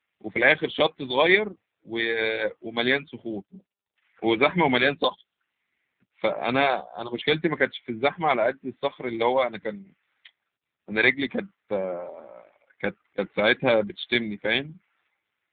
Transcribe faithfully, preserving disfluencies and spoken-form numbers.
وفي الاخر شط صغير ومليان صخور وزحمه ومليان صخر. فانا انا مشكلتي ما كانتش في الزحمه على قد الصخر، اللي هو انا كان انا رجلي كانت كانت كانت ساعتها بتشتمني، فاهم؟